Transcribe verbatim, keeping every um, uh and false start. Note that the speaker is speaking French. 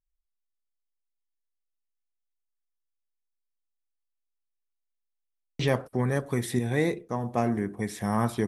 Japonais préféré, quand on parle de préférence, je